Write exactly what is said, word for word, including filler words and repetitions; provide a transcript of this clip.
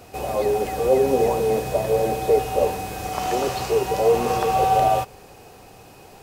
Early warning siren system. This is only a test.